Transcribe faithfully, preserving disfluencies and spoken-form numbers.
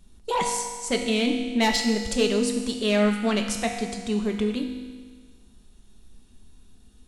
"Yes," said Anne, mashing the potatoes with the air of one expected to do her duty.